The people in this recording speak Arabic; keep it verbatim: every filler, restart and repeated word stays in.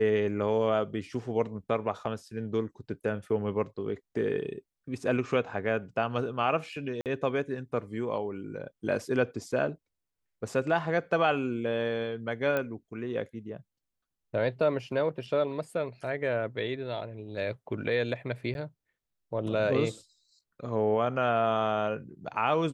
اللي هو بيشوفوا برضه انت اربع خمس سنين دول كنت بتعمل فيهم ايه برضه بيكت- بيسألوك شوية حاجات بتاع ما ما اعرفش ايه طبيعة الانترفيو او ال- الأسئلة بتسأل. بس هتلاقي حاجات تبع ال- المجال والكلية اكيد يعني. طب انت مش ناوي تشتغل مثلا حاجة بعيدة عن الكلية اللي احنا فيها ولا ايه؟ بص، هو انا عاوز